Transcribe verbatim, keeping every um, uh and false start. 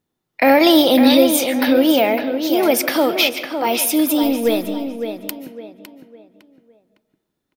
Early in his career, he was coached by Suzy Wynne.